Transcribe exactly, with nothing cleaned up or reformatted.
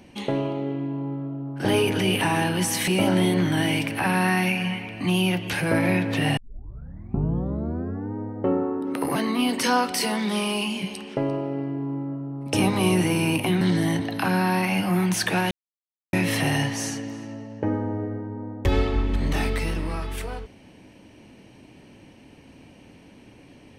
Lately I was feeling like I need a purpose, but when you talk to me, give me the image that I won't scratch your face, and I could walk for